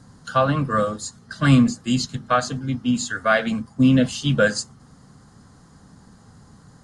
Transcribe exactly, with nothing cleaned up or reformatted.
Colin Groves claims these could possibly be surviving Queen of Sheba's